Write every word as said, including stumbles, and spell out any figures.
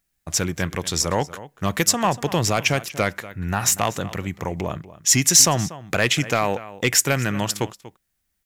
celý ten proces rok. No a keď som mal potom začať, tak nastal ten prvý problém. Síce som prečítal extrémne množstvo